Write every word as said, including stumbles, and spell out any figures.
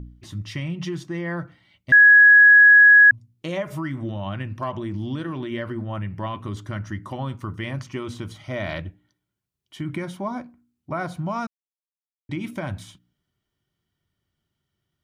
some changes there. And everyone, and probably literally everyone in Broncos country, calling for Vance Joseph's head to, guess what? Last month, defense.